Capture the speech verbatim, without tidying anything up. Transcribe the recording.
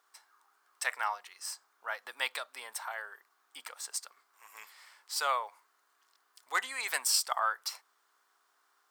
technologies, right, that make up the entire ecosystem. Mm-hmm. So, where do you even start